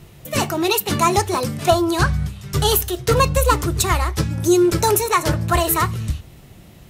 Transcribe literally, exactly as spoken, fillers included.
De comer este caldo tlalpeño es que tú metes la cuchara y entonces la sorpresa